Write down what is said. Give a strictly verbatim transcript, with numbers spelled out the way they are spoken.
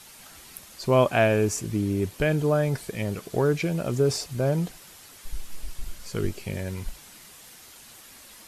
as well as the bend length and origin of this bend. So we can